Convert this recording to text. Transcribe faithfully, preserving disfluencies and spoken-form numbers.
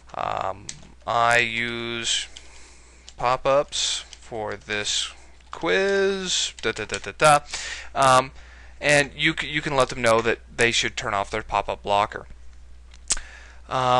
Um, I use pop-ups for this quiz, da da da da da, um, and you you can let them know that they should turn off their pop-up blocker. Um,